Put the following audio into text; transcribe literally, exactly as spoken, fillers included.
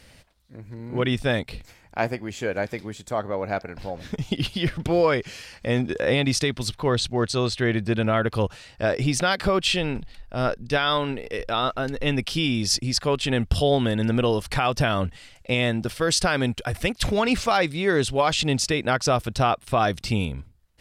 Mm-hmm. What do you think? I think we should. I think we should talk about what happened in Pullman. Your boy, and Andy Staples, of course, Sports Illustrated did an article. Uh, he's not coaching uh, down uh, in the Keys. He's coaching in Pullman in the middle of Cowtown. And the first time in, I think, twenty-five years, Washington State knocks off a top five team.